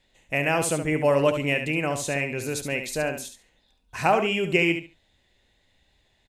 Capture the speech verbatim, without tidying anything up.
And now some people are looking at Dino saying, does this make sense? How do you gauge